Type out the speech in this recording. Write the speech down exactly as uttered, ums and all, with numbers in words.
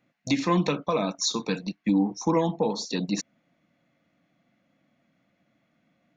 Di fronte al palazzo, per di più, furono posti a distanza